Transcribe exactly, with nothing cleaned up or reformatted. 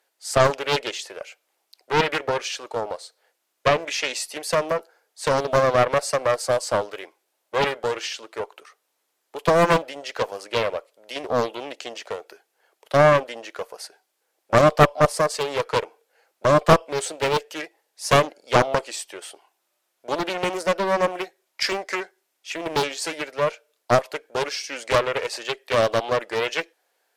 Saldırıya geçtiler. Böyle bir barışçılık olmaz. Ben bir şey isteyeyim senden, sen onu bana vermezsen ben sana saldırayım. Böyle bir barışçılık yoktur. Bu tamamen dinci kafası. Gene bak, din olduğunun ikinci kanıtı. Bu tamamen dinci kafası. Bana tapmazsan seni yakarım. Bana tapmıyorsun demek ki sen yanmak istiyorsun. Bunu bilmeniz neden önemli? Çünkü şimdi meclise girdiler. Artık barış rüzgarları esecek diye adamlar görecek.